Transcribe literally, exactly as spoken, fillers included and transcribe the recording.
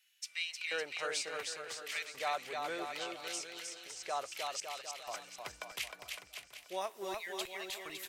here in person, God would move you. It's got to, got to, got to, got to. What will your twenty